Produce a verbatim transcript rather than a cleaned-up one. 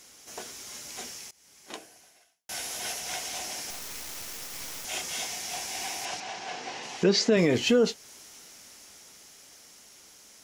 This thing is just